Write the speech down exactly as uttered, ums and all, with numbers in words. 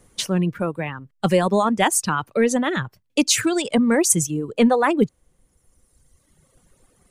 learning program, available on desktop or as an app. It truly immerses you in the language.